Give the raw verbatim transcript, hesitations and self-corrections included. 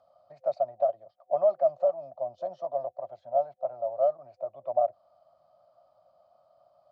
sanitarios, o no alcanzar un consenso con los profesionales para elaborar un estatuto marco.